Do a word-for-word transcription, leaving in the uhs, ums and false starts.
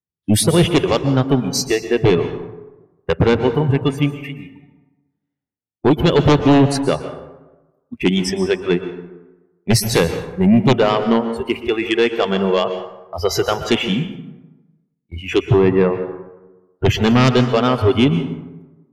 Zůstal ještě dva dny na tom místě, kde byl. Teprve potom řekl svým učeníkům: Pojďme opět do Lucka. Učeníci mu řekli: Mistře, není to dávno, co tě chtěli Židé kamenovat a zase tam chceš jít? Ježíš odpověděl: Proč nemá den dvanáct hodin?